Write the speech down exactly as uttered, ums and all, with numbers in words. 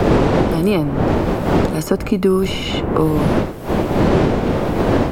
מעניין, לעשות קידוש או